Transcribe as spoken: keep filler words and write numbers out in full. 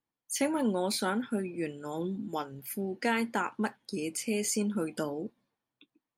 請問我想去元朗雲富街搭乜嘢車先去到